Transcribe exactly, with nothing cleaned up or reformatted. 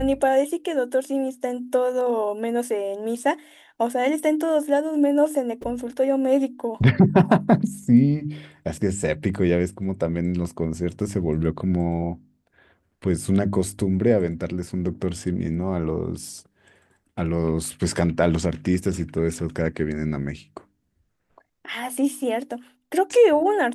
Ni para decir que el doctor Simi está en todo menos en misa. O sea, él está en todos lados menos en el consultorio médico. Sí, es que es épico, ya ves como también en los conciertos se volvió como, pues una costumbre aventarles un doctor Simi, ¿no? A los, a los, pues canta, a los artistas y todo eso cada que vienen a México. Ah, sí, cierto. Creo que hubo un